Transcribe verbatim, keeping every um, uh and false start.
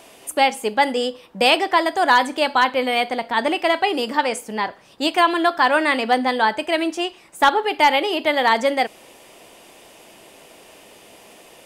Square సిబ్బంది డేగ కళ్ళతో రాజకీయ పార్టీల నేతల కదలికలపై నిఘా వేస్తున్నారు. ఈ క్రమంలో కరోనా నిబంధనలు అతిక్రమించి సభ పెట్టారని ఈటెల రాజేందర్